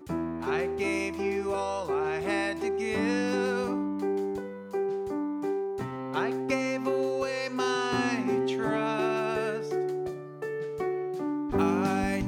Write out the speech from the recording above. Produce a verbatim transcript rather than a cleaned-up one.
I gave you all I had to give. I gave away my trust. I